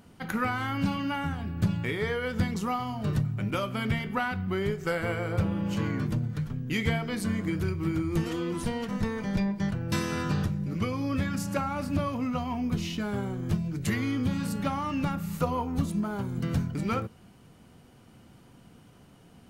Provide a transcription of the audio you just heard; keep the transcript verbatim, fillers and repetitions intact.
Crying all night, everything's wrong, and nothing ain't right without you. You got me singing the blues. The moon and stars no longer shine. The dream is gone I thought was mine. There's nothing